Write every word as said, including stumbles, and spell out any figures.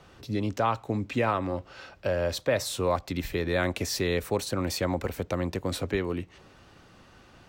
quotidianità compiamo eh, spesso atti di fede, anche se forse non ne siamo perfettamente consapevoli.